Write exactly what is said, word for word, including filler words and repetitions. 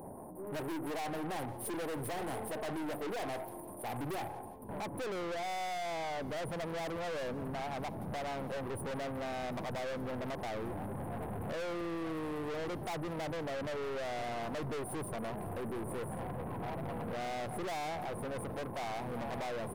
Nagdidiramay man si Lorenzana sa pamilya ko yan at sabi niya, actually, uh, dahil sa nangyari ngayon na anak parang congresswoman na Makabayan yung namatay, eh, ulit din namin ay may, uh, may basis, ano? May basis. Uh, sila ay sinusuporta yung Makabayan.